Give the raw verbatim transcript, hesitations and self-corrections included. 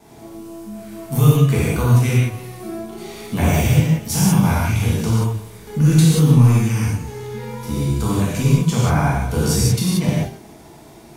Vương kể câu thêm: ngày hết giá bà hãy nhờ tôi, đưa cho tôi mười ngàn thì tôi đã ký cho bà tờ giấy chứng nhận